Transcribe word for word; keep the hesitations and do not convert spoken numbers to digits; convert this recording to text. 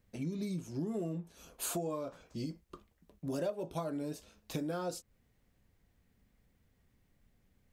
And you leave room for you, whatever partners to now